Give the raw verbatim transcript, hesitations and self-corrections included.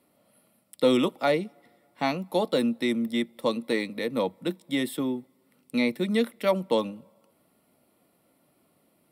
Từ lúc ấy, hắn cố tình tìm dịp thuận tiện để nộp Đức Giêsu ngày thứ nhất trong tuần.